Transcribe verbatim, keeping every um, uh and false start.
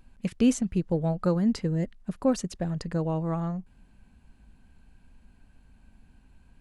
If decent people won't go into it, of course it's bound to go all wrong.